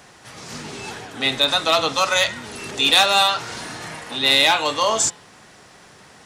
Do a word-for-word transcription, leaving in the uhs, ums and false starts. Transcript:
Mientras tanto la torre tirada. Le hago dos.